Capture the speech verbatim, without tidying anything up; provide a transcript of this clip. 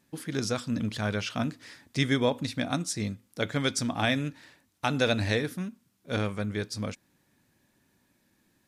so viele Sachen im Kleiderschrank, die wir überhaupt nicht mehr anziehen. Da können wir zum einen anderen helfen, äh, wenn wir zum Beispiel